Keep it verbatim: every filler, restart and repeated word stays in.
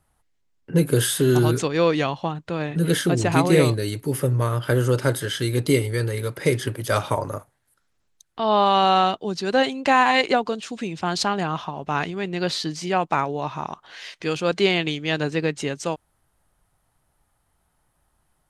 那个是然后左右摇晃，对，那个是而且五 D 还会有。电影的一部分吗？还是说它只是一个电影院的一个配置比较好呢？呃，我觉得应该要跟出品方商量好吧，因为你那个时机要把握好。比如说电影里面的这个节奏。